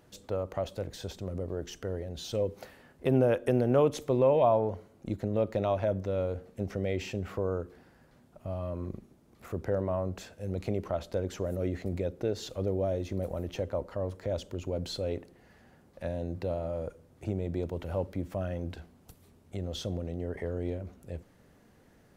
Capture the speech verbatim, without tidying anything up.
Uh, prosthetic system I've ever experienced. So in the in the notes below, I'll you can look and I'll have the information for um, for Paramount and McKinney Prosthetics where I know you can get this. Otherwise, you might want to check out Carl Casper's website, and uh, he may be able to help you find you know someone in your area. If